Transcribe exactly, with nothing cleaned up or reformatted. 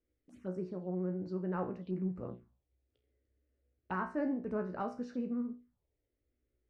Versicherungen so genau unter die Lupe. BaFin bedeutet ausgeschrieben